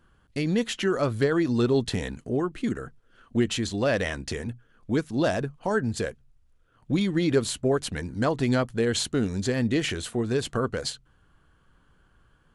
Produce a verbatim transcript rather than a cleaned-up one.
A mixture of very little tin or pewter, which is lead and tin, with lead hardens it. We read of sportsmen melting up their spoons and dishes for this purpose.